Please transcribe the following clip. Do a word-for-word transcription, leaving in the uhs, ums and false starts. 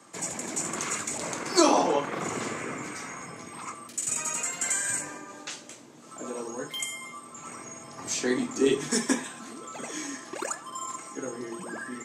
Oh! I did all the work. I'm sure you did. Get over here.